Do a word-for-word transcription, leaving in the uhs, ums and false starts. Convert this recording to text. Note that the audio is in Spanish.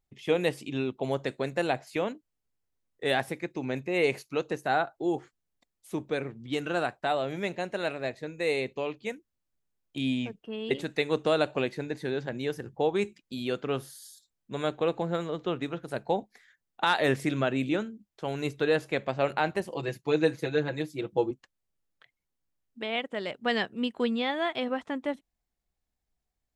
descripciones y l- cómo te cuentan la acción, eh, hace que tu mente explote. Está, uff, súper bien redactado. A mí me encanta la redacción de Tolkien y de Ok. hecho tengo toda la colección del Señor de los Anillos, el Hobbit y otros, no me acuerdo cómo se llaman los otros libros que sacó. Ah, el Silmarillion. Son historias que pasaron antes o después del Señor de los Anillos y el Hobbit. Vértale. Bueno, mi cuñada es bastante